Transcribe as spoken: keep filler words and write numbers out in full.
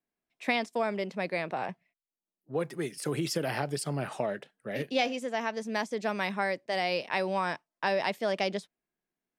transformed into my grandpa. What? Wait, so he said, I have this on my heart, right? Yeah, he says, I have this message on my heart that I, I want, I, I feel like I just